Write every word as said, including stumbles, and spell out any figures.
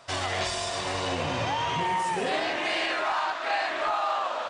Let me rock and roll!